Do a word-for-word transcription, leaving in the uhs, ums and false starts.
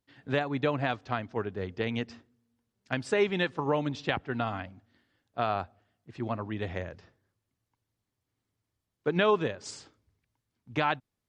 that we don't have time for today. Dang it. I'm saving it for Romans chapter nine, uh, if you want to read ahead. But know this, God